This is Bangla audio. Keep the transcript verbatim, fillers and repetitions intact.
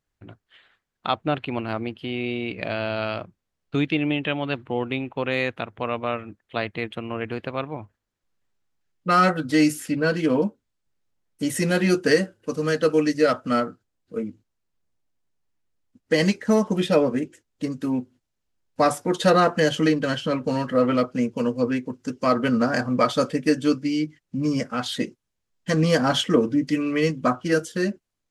না। আপনার কি মনে হয় আমি কি আহ দুই তিন মিনিটের মধ্যে বোর্ডিং করে তারপর আবার ফ্লাইটের জন্য রেডি হতে পারবো? আপনার যেই সিনারিও, এই সিনারিওতে প্রথমে এটা বলি যে আপনার ওই প্যানিক খাওয়া খুবই স্বাভাবিক, কিন্তু পাসপোর্ট ছাড়া আপনি আসলে ইন্টারন্যাশনাল কোনো ট্রাভেল আপনি কোনোভাবেই করতে পারবেন না। এখন বাসা থেকে যদি নিয়ে আসে, হ্যাঁ নিয়ে আসলো, দুই তিন মিনিট বাকি আছে,